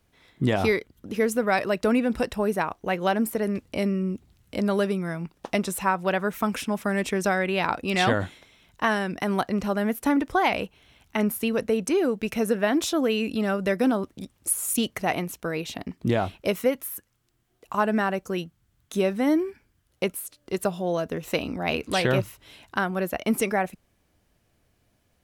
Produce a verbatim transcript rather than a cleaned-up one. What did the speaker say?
Yeah. Here, here's the right. Like, don't even put toys out. Like, let them sit in, in in the living room and just have whatever functional furniture is already out. You know. Sure. Um, and let, and tell them it's time to play, and see what they do, because eventually, you know, they're gonna seek that inspiration. Yeah. If it's automatically given, it's it's a whole other thing, right? Like sure. if um, what is that? Instant gratification.